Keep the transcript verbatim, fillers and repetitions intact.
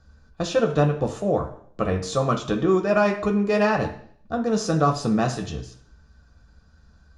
I should have done it before, but I had so much to do that I couldn't get at it. I'm gonna send off some messages.